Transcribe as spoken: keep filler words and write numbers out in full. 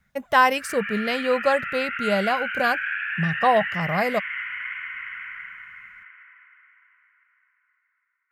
तें तारीख सोंपिल्लें योगर्ट पेय पियेल्या उपरांत म्हाका ओंकारो आयलो.